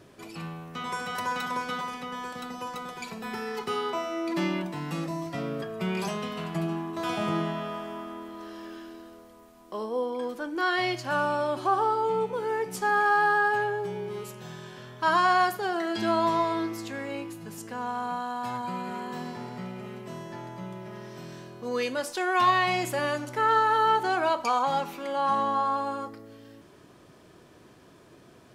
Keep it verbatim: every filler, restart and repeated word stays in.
Oh, the night owl homeward sounds as the dawn streaks the sky. We must arise and gather up our flock